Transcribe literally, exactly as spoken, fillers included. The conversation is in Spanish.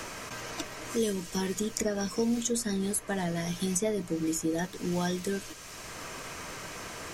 Leopardi trabajó muchos años para la agencia de publicidad Waldorf.